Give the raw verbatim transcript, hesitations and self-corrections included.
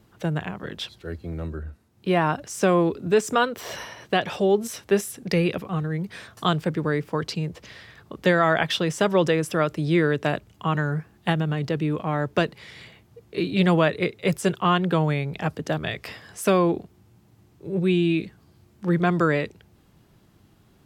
than the average. Striking number. Yeah. So this month that holds this day of honoring on February fourteenth, there are actually several days throughout the year that honor M M I W R, but you know what? It, it's an ongoing epidemic. So we remember it